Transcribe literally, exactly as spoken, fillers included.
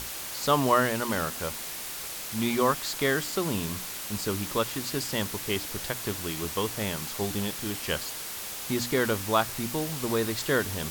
somewhere in America. New York scares Salim, and so he clutches his sample case protectively with both hands, holding it to his chest. He is scared of black people the way they stare at him,